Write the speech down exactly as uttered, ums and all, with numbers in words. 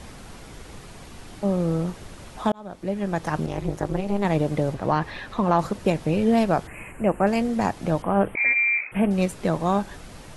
เออพอเราแบบเล่นเป็นประจำเนี้ยถึงจะไม่ได้เล่นอะไรเดิมๆแต่ว่าของเราคือเปลี่ยนไปเรื่อยๆแบบเดี๋ยวก็เล่นแบดเดี๋ยวก็เทนนิสเดี๋ยวก็